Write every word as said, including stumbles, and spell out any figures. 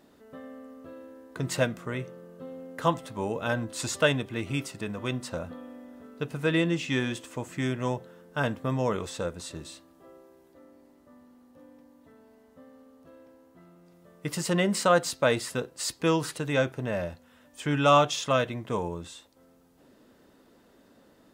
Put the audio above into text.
Contemporary, comfortable and sustainably heated in the winter, the pavilion is used for funeral and memorial services. It is an inside space that spills to the open air through large sliding doors.